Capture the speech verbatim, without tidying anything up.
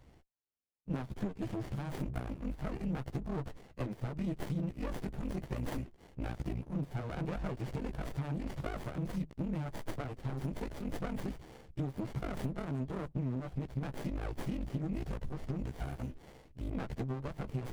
Nach tödlichen Straßenbahnunfall in Magdeburg M V B-Ziehen erste Konsequenzen. Nach dem Unfall an der Haltestelle Kastanienstraße am siebten März zweitausendsechsundzwanzig dürfen Straßenbahnen dort nur noch mit maximal zehn Kilometer pro Stunde fahren. Die Magdeburger Verkehrs